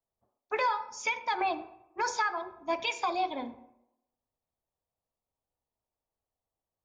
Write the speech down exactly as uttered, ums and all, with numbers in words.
però certament no saben de què s'alegren.